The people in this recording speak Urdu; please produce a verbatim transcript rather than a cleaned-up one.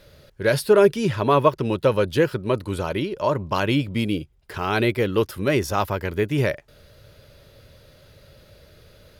ریستوراں کی ہمہ وقت متوجہ خدمت گزاری اور باریک بینی کھانے کے لطف میں اضافہ کر دیتی ہے۔